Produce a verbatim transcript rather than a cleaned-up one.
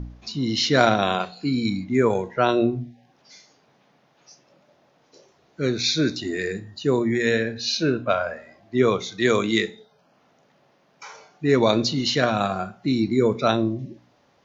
记下第六章二十四节，旧约四百六十六页，列王记下第六章